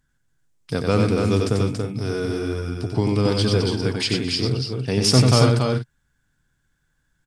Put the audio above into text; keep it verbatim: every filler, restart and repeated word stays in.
Ya ben de zaten eee, bu konuda bence de ortak bir şeyimiz var. Yani insan tarih